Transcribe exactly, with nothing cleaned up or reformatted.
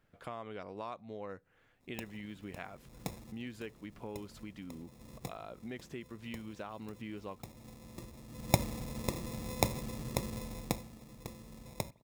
com. We got a lot more interviews. We have music we post. We do uh, mixtape reviews, album reviews, all